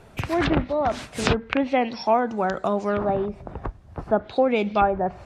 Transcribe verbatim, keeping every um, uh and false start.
were developed to represent hardware overlays supported by the